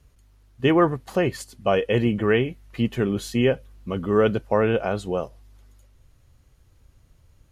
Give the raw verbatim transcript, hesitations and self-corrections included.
They were replaced by Eddie Gray, Peter Lucia, Magura departed as well.